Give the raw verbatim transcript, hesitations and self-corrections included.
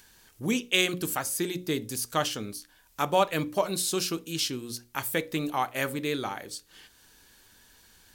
We aim to facilitate discussions about important social issues affecting our everyday lives.